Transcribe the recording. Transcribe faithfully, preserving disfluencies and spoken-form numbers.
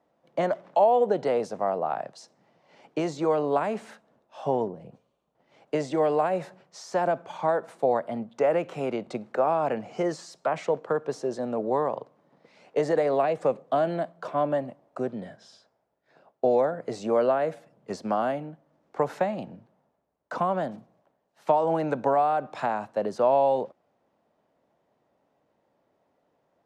and all the days of our lives. Is your life holy? Is your life set apart for and dedicated to God and His special purposes in the world? Is it a life of uncommon goodness? Or is your life, is mine, profane, common, following the broad path that is all